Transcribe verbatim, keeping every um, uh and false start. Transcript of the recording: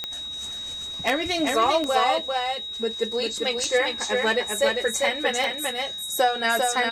Everything's, Everything's all, wet all wet with the bleach, with the bleach mixture. mixture. I've let it I've sit let it for ten minutes. ten minutes. So now so it's time